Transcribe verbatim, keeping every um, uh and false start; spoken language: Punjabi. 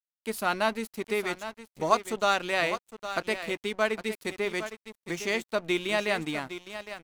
ਕਿਸਾਨਾਂ ਦੀ ਸਥਿਤੀ ਵਿੱਚ ਬਹੁਤ ਸੁਧਾਰ ਲਿਆਏ ਅਤੇ ਖੇਤੀਬਾੜੀ ਦੀ ਸਥਿਤੀ ਵਿੱਚ ਵਿਸ਼ੇਸ਼ ਤਬਦੀਲੀਆਂ ਲਿਆਂਦੀਆਂ।